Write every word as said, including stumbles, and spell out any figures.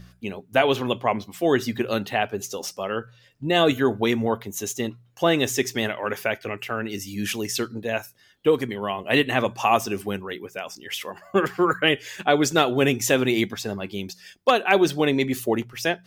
you know, that was one of the problems before is you could untap and still sputter. Now you're way more consistent. Playing a six mana artifact on a turn is usually certain death. Don't get me wrong. I didn't have a positive win rate with Thousand Year Storm, right? I was not winning seventy-eight percent of my games, but I was winning maybe forty percent.